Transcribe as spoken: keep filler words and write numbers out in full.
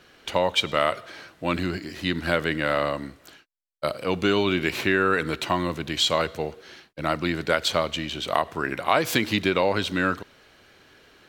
talks about, one who him having um, uh, ability to hear in the tongue of a disciple, and I believe that that's how Jesus operated. I think he did all his miracles